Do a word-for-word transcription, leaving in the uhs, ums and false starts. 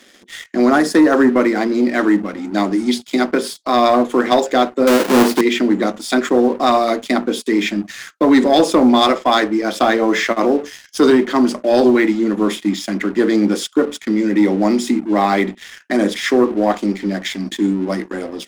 And when I say everybody, I mean everybody. Now, the East Campus uh, for Health got the, the station. We've got the Central uh, Campus station. But we've also modified the S I O shuttle so that it comes all the way to University Center, giving the Scripps community a one-seat ride and a short walking connection to light rail as